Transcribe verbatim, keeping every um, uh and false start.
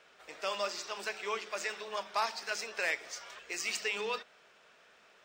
Então nós estamos aqui hoje fazendo uma parte das entregas. Existem outras